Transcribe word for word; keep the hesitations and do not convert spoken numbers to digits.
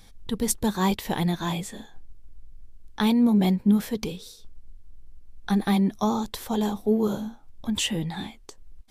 Du bist bereit für eine Reise. Einen Moment nur für dich. An einen Ort voller Ruhe und Schönheit.